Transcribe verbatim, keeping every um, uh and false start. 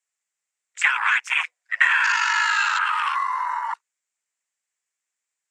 Dorothy, no!